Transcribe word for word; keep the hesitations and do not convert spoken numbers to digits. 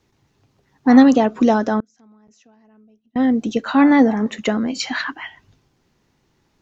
منم اگر پول آدامسامو از شوهرم بگیرم دیگه کار ندارم تو جامعه چه خبره.